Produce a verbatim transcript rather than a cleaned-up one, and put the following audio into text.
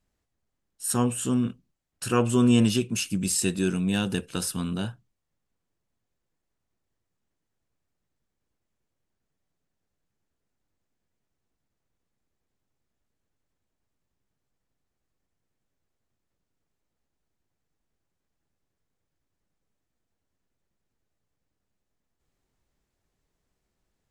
Samsun Trabzon'u yenecekmiş gibi hissediyorum ya deplasmanda.